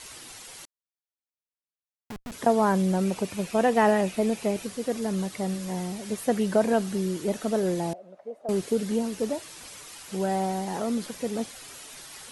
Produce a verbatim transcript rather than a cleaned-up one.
طبعا لما كنت بتفرج على فيلم بتاعت الفكر لما كان آه، لسه بيجرب ي- يركب ال- المكنسة ويطير بيها وكده. وأول ما شفت المشهد